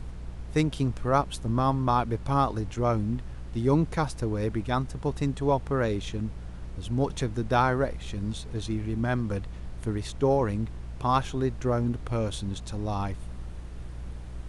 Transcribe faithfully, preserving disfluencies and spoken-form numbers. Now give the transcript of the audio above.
Thinking perhaps the man might be partly drowned, the young castaway began to put into operation as much of the directions as he remembered for restoring partially drowned persons to life.